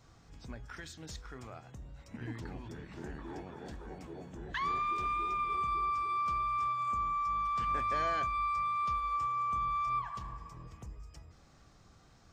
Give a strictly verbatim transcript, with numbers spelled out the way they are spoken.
It's my Christmas cravat. Very cool. Very cool. Very cool. Very cool.